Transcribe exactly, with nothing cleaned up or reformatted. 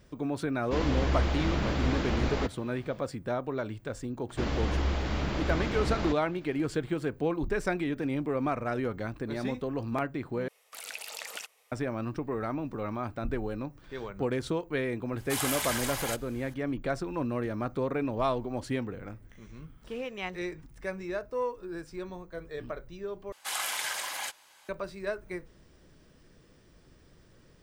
Como senador, nuevo partido, Partido Independiente Persona Discapacitada por la lista cinco, opción ocho. Y también quiero saludar a mi querido Sergio Cepol. Ustedes saben que yo tenía un programa de radio acá, teníamos ¿sí? todos los martes y jueves. Se llama nuestro programa, un programa bastante bueno. Qué bueno. Por eso, eh, como le está diciendo a Pamela Cerato, venía aquí a mi casa, un honor y además todo renovado como siempre, ¿verdad? Uh-huh. Qué genial. Eh, candidato, decíamos, can, eh, partido por capacidad que...